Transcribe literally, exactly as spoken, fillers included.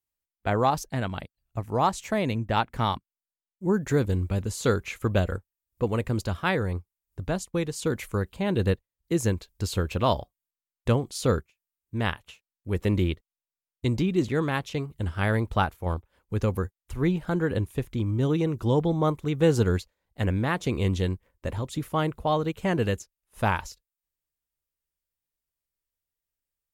by Ross Enamait of ross training dot com. We're driven by the search for better, but when it comes to hiring, the best way to search for a candidate isn't to search at all. Don't search, match with Indeed. Indeed is your matching and hiring platform with over three hundred fifty million global monthly visitors and a matching engine that helps you find quality candidates fast.